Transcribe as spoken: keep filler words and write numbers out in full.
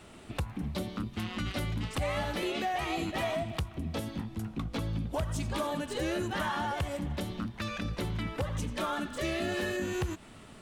Tell me, baby, what you gonna do about it? What you gonna do?